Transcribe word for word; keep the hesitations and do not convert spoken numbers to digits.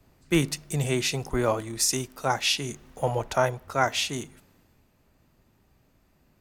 Bait in Haitian Creole, you say clasher. One more time, clasher.